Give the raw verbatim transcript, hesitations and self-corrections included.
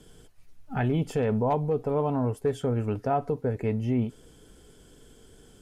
Alice e Bob trovano lo stesso risultato perché G